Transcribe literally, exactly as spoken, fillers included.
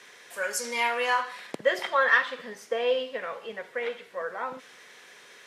frozen area. This one actually can stay, you know, in the fridge for long.